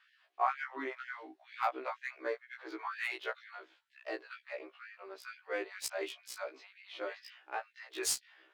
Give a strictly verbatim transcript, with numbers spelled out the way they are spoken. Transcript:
I don't really know what happened. I think maybe because of my age, I kind of ended up getting played on a certain radio station, certain T V shows, and it just